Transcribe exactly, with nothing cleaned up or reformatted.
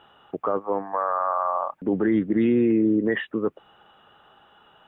показвам а, добри игри, нещо за